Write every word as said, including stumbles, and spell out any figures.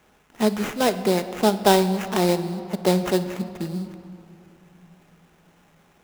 I dislike that sometimes I am attention seeking.